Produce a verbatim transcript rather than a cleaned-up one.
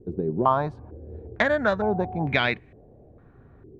as they rise, and another that can guide